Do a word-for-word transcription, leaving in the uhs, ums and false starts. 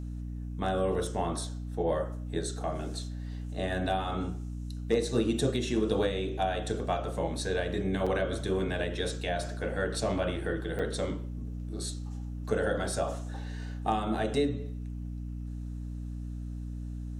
my little response for his comments. And um, basically he took issue with the way I took about the phone. Said I didn't know what I was doing, that I just guessed. It could have hurt somebody, hurt, could have hurt some, could have hurt myself. Um, I did